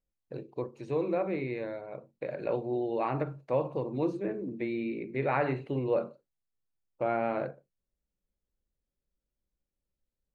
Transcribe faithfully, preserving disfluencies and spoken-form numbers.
الكورتيزول ده بي... لو عندك توتر مزمن بي... بيبقى عالي طول الوقت. ف